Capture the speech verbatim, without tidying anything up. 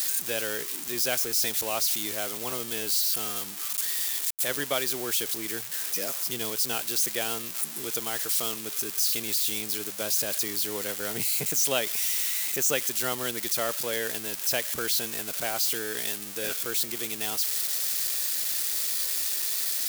that are exactly the same philosophy you have, and one of them is um, everybody's a worship leader. Yep. You know, it's not just the guy on, with the microphone with the skinniest jeans or the best tattoos or whatever. I mean, it's like it's like the drummer and the guitar player and the tech person and the pastor and the yep. person giving announcements.